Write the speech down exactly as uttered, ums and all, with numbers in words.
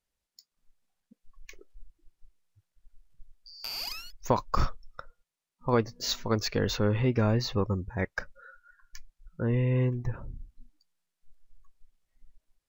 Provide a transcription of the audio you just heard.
Fuck. Okay, that's fucking scary. So hey guys, welcome back. And